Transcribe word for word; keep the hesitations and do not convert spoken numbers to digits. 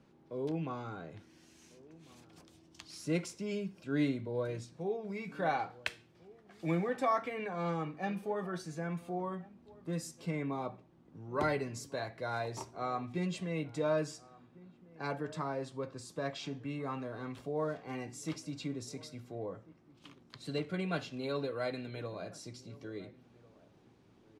Oh my. sixty-three, boys. Holy crap. When we're talking um, M four versus M four, this came up right in spec, guys. Um, Benchmade does advertise what the spec should be on their M four, and it's sixty-two to sixty-four. So they pretty much nailed it right in the middle at sixty-three.